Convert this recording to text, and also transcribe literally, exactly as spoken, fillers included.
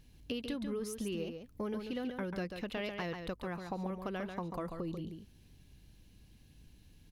এইটো ব্ৰুচ লিয়ে অনুশীলন আৰু দক্ষতাৰে আয়ত্ত কৰা সমৰ কলাৰ সংকৰ শৈলী।